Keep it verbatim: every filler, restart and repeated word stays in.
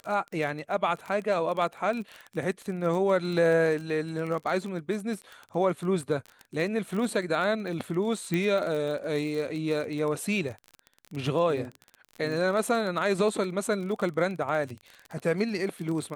أ- يعني ابعد حاجه او ابعد حل لحته ان هو ال- ال- اللي انا ببقى عايزه من البيزنس هو الفلوس ده. لان الفلوس يا جدعان، الفلوس هي آه، هي هي هي وسيله مش غايه. مم. يعني مم. انا مثلا انا عايز اوصل مثلا لوكال براند عالي، هتعمل لي ايه الفلوس؟